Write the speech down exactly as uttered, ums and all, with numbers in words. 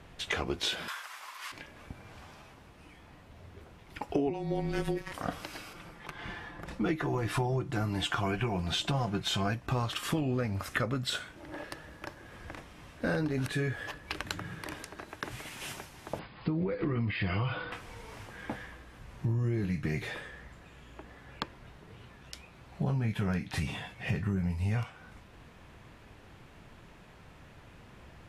It's cupboards. All on one level. Make our way forward down this corridor on the starboard side, past full-length cupboards, and into the wet room shower. Really big. one metre eighty headroom in here.